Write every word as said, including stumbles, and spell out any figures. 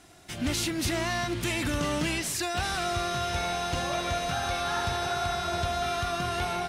내 심장 뛰고 있어.